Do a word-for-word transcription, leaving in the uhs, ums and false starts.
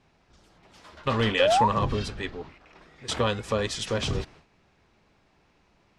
Not really, I just want to harpoon some people. This guy in the face especially.